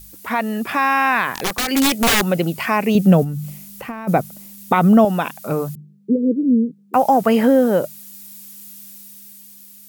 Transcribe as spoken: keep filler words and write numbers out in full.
พันผ้าแล้วก็รีดนมมันจะมีท่ารีดนมท่าแบบปั๊มนมอ่ะเออยังไงพวกนี้เอาออกไปเถอะ